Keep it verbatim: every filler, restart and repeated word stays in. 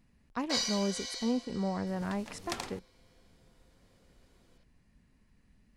I don't know as it's anything more than I expected.